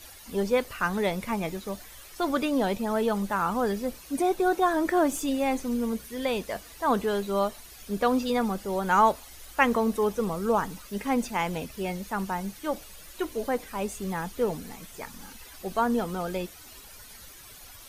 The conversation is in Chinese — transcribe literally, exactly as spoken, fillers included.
有些旁人看起来就说说不定有一天会用到，或者是你直接丢掉很可惜耶，什么什么之类的。但我觉得说你东西那么多，然后办公桌这么乱，你看起来每天上班就就不会开心啊，对我们来讲啊。我不知道你有没有类